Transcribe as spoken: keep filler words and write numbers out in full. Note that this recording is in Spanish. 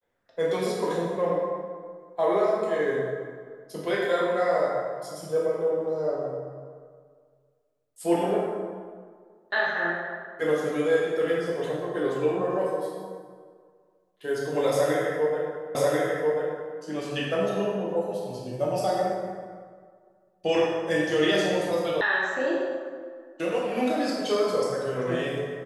Entonces, por ejemplo, habla de que se puede crear una, no sé si llamarlo una fórmula que nos ayude a intervenir. Dice, por ejemplo, que los glóbulos rojos, que es como la sangre que corre, la sangre que corre, si nos inyectamos glóbulos rojos, si nos inyectamos sangre, por, en teoría somos más veloces. ¿Ah, sí? Yo no, nunca había escuchado eso hasta que lo leí.